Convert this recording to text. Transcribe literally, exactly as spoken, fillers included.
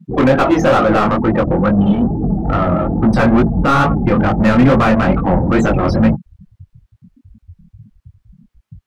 คุณนะครับที่สละเวลามาคุยกับผมวันนี้คุณชัยวุฒิทราบเกี่ยวกับแนวนโยบายใหม่ของบริษัทเราใช่ไหม